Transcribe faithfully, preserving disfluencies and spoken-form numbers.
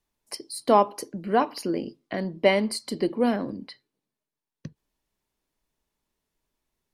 stopped abruptly and bent to the ground.